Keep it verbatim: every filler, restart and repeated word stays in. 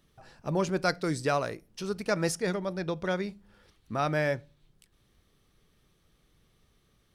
A môžeme takto ísť ďalej. Čo sa týka mestskej hromadnej dopravy, máme